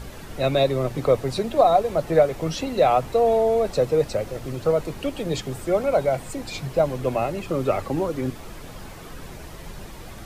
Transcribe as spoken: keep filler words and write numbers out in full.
e a me arriva una piccola percentuale, materiale consigliato, eccetera eccetera. Quindi trovate tutto in descrizione, ragazzi. Ci sentiamo domani. Sono Giacomo.